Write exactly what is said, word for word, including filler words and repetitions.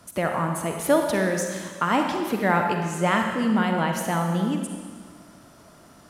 their on-site filters, I can figure out exactly my lifestyle needs